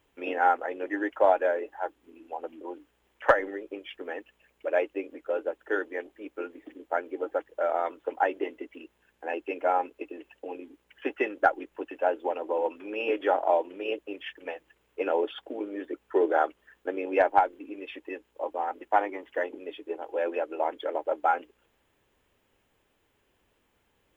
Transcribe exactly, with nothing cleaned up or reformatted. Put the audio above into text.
I mean, um, I know the recorder has been one of those primary instruments, but I think because as Caribbean people, the sleep and give us a, um, some identity, and I think um, it is only fitting that we put it as one of our major, our main instruments in our school music program. I mean, we have had the initiative of um, the Pan Against Crime initiative, where we have launched a lot of bands